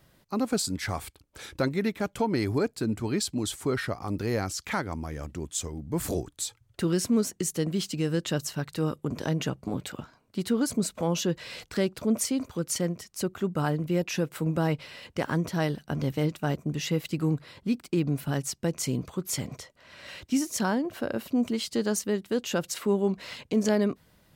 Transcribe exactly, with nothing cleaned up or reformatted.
An der Wissenschaft. D'Angelika Thome huet den Tourismusforscher Andreas Kagermeier dazu befragt. Tourismus ist ein wichtiger Wirtschaftsfaktor und ein Jobmotor. Die Tourismusbranche trägt rund zehn Prozent zur globalen Wertschöpfung bei. Der Anteil an der weltweiten Beschäftigung liegt ebenfalls bei zehn Prozent. Diese Zahlen veröffentlichte das Weltwirtschaftsforum in seinem